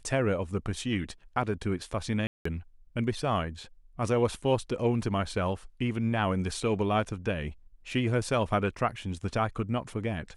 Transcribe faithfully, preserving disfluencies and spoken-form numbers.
terror of the pursuit added to its fascination, and besides, as I was forced to own to myself, even now in this sober light of day, she herself had attractions that I could not forget.